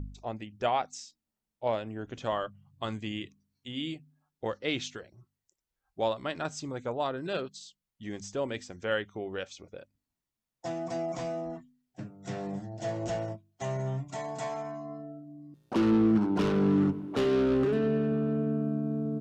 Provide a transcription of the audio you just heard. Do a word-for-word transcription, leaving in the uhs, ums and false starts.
on the dots on your guitar on the E or A string. While it might not seem like a lot of notes, you can still make some very cool riffs with it.